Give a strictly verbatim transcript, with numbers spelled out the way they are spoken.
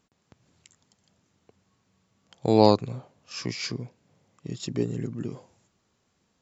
ладно шучу я тебя не люблю